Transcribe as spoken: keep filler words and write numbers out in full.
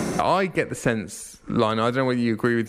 I get the sense, Lionel, I don't know whether you agree with